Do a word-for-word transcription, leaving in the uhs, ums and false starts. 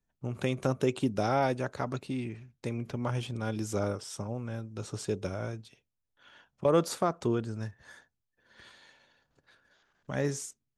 não tem tanta equidade, acaba que tem muita marginalização, né, da sociedade. Fora outros fatores, né? Mas